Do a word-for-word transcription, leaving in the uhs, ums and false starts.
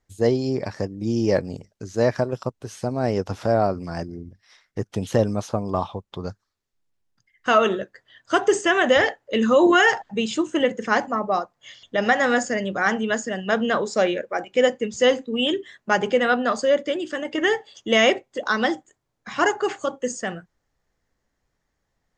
ازاي اخليه يعني ازاي اخلي خط السماء يتفاعل مع ال- التمثال مثلا اللي هحطه ده؟ هقول لك. خط السما ده اللي هو بيشوف الارتفاعات مع بعض. لما انا مثلا يبقى عندي مثلا مبنى قصير، بعد كده التمثال طويل، بعد كده مبنى قصير تاني، فانا كده لعبت، عملت حركة في خط السما.